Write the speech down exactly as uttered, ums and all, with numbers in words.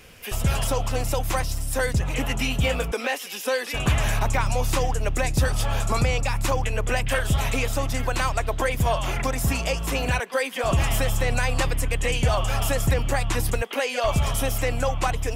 So clean, so fresh, detergent. Hit the D M if the message is urgent. I got more soul than the black church. My man got told in the black curse. He a soldier went out like a brave heart. Thought he see eighteen out of graveyard. Since then, I ain't never take a day off. Since then, practice when the playoffs. Since then, nobody can